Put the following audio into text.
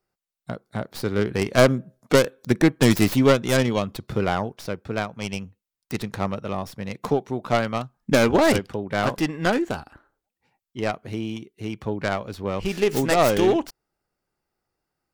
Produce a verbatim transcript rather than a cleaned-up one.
Absolutely. Um, but the good news is you weren't the only one to pull out. So pull out meaning didn't come at the last minute. Corporal Coma. No way. Pulled out. I didn't know that. Yep, he, he pulled out as well. He lives Although, next door. To-